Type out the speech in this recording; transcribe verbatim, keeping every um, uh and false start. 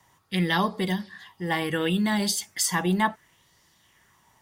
En la ópera, la heroína es Sabina Palacio.